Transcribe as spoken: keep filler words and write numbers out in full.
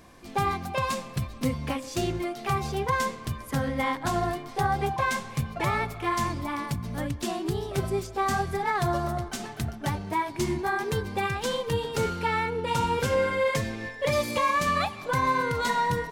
だって昔々は空を飛べた。だからお池に映した青空を綿雲みたいに浮かんでる。